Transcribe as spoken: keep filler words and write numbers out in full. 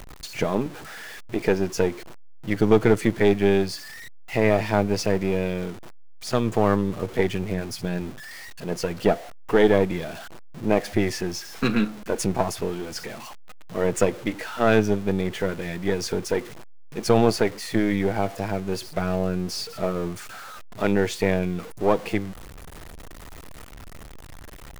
jump, because it's like you could look at a few pages, hey, I had this idea, some form of page enhancement, and it's like, yep, great idea. Next piece is mm-hmm. that's impossible to do at scale. Or it's like because of the nature of the ideas. So it's like it's almost like too you have to have this balance of understand what cap-